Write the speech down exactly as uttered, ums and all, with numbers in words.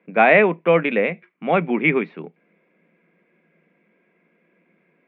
গায়ে উত্তৰ দিলে মই বুঢ়ী হৈছোঁ